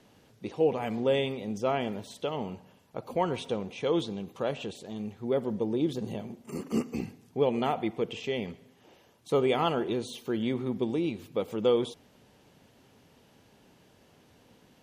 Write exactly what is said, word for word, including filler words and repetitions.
Behold, I am laying in Zion a stone, a cornerstone chosen and precious, and whoever believes in him will not be put to shame. So the honor is for you who believe, but for those